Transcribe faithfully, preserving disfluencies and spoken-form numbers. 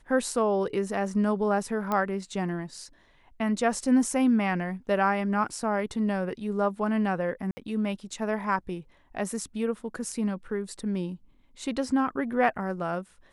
Her soul is as noble as her heart is generous, and just in the same manner that I am not sorry to know that you love one another and that you make each other happy, as this beautiful casino proves to me, she does not regret our love,